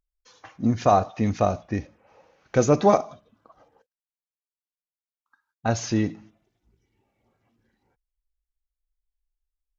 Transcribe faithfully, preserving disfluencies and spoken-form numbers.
Infatti, infatti. Casa tua? Eh sì.